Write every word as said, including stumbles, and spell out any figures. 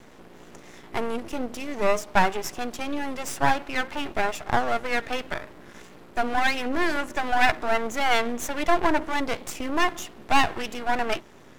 And you can do this by just continuing to swipe your paintbrush all over your paper. The more you move, the more it blends in, so we don't want to blend it too much, but we do want to make